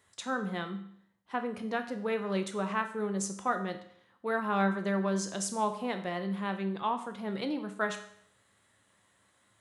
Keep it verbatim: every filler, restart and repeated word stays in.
term him, having conducted Waverley to a half-ruinous apartment, where, however, there was a small camp bed, and having offered him any refreshment.